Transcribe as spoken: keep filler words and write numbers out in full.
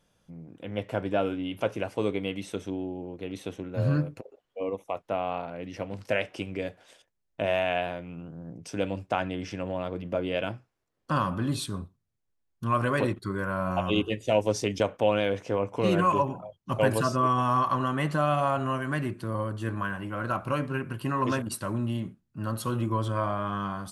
Mm, E mi è capitato di, infatti la foto che mi hai visto su, che hai visto sul eh, Mhm. profilo l'ho fatta, eh, diciamo, un trekking ehm, sulle montagne vicino Monaco di Baviera. Ah, bellissimo. Non l'avrei mai Poi detto che era... pensavo fosse il Giappone perché qualcuno Sì, mi ha no, detto ho, ho pensavo pensato fosse... a, a una meta, non avrei mai detto Germania, dico la verità, però per, perché non l'ho mai Invece vista, quindi non so di cosa